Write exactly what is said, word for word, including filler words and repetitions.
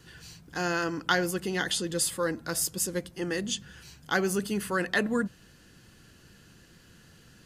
Um, I was looking actually just for an, a specific image. I was looking for an Edward